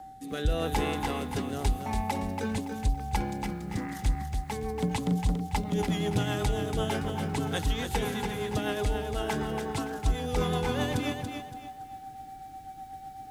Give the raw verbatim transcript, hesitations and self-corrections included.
My love ain't not enough. You be my woman, and she says you be my woman. You already